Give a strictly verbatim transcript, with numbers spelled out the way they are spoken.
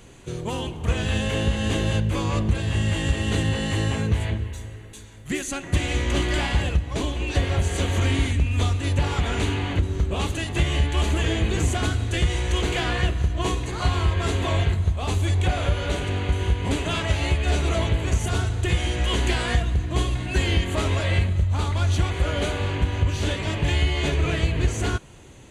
Un prepotent, wir sind dick und geil und leer zufrieden, wenn die Damen auf den Titel fliegen. Wir sind dick und geil und haben Bock auf viel Geld und einen engen Rock. Wir sind dick und geil und nie verlegen, haben einen Schaffel und stehen nie im Ring. Wir sind